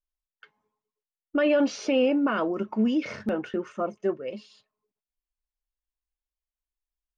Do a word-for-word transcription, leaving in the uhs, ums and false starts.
Mae o'n lle mawr gwych mewn rhyw ffordd dywyll.